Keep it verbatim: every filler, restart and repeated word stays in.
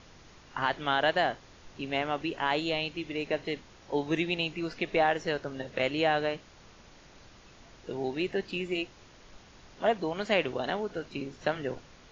हाथ मारा था कि मैम अभी आई आई थी ब्रेकअप से, उभरी भी नहीं थी उसके प्यार से और तुमने पहले आ गए। तो वो भी तो चीज़ एक मतलब दोनों साइड हुआ ना वो तो चीज़, समझो।